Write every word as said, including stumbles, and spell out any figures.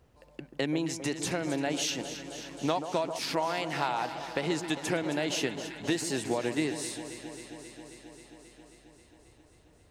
It means determination. Not God trying hard, but his determination. This is what it is.